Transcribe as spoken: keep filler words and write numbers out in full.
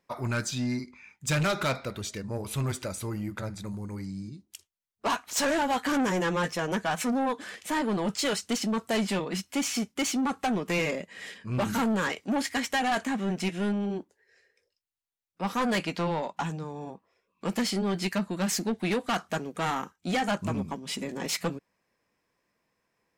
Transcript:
同じじゃなかったとしても、その人はそういう感じの物言い？わ、それはわかんないな、まーちゃん。なんか、その、最後のオチを知ってしまった以上、知って、知ってしまったので、わかんない。うん、もしかしたら多分自分、わかんないけど、あの、私の自覚がすごく良かったのが嫌だったのかもしれない。しかも、